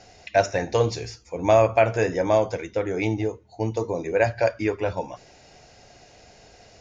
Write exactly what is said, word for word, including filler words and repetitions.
Hasta entonces, formaba parte del llamado Territorio Indio junto con Nebraska y Oklahoma.